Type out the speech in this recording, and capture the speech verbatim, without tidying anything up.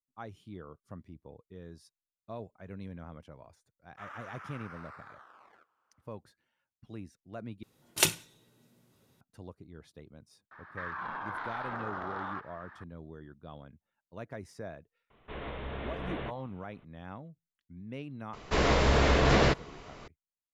I hear from people is, oh, I don't even know how much I lost. I, I, I can't even look at it. Folks, please let me get to look at your statements, okay? You've got to know where you are to know where you're going. Like I said, what you own right now may not be for the recovery.